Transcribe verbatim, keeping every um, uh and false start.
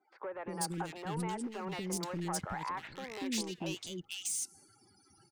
Square that enough of Nomad Zone at the North Park are actually making a